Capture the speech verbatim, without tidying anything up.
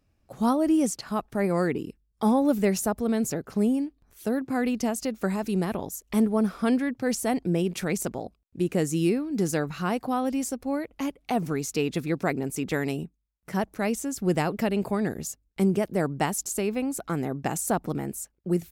Quality is top priority. All of their supplements are clean, third-party tested for heavy metals, and one hundred percent made traceable. Because you deserve high-quality support at every stage of your pregnancy journey. Cut prices without cutting corners and get their best savings on their best supplements with